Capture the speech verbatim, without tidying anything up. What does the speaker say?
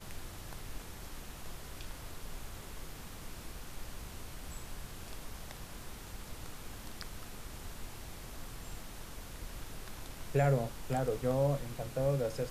Claro, claro, yo encantado de hacer